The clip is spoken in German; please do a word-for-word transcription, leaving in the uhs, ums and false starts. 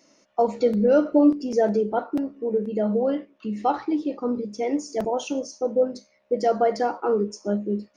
Auf dem Höhepunkt dieser Debatten wurde wiederholt die fachliche Kompetenz der Forschungsverbund-Mitarbeiter angezweifelt.